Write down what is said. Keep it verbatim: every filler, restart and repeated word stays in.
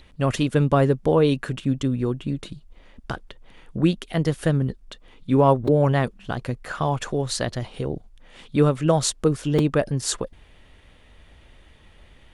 Not even by the boy could you do your duty, but, weak and effeminate, you are worn out like a cart-horse at a hill. You have lost both labour and sweat.